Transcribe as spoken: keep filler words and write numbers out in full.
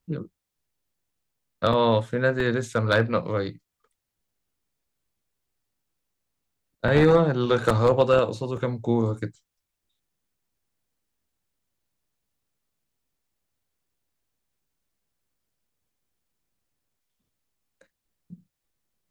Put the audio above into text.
يلا. اه، في نادي لسه ملعبنا قريب. ايوه، اللي كهربا ضيع قصاده كام كوره كده.